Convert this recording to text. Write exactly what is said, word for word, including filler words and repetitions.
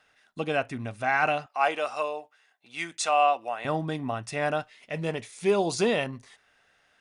Look at that through Nevada, Idaho, Utah, Wyoming, Montana, and then it fills in